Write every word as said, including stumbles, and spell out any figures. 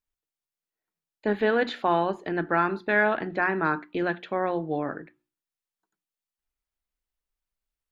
The village falls in the Bromsberrow and Dymock electoral ward.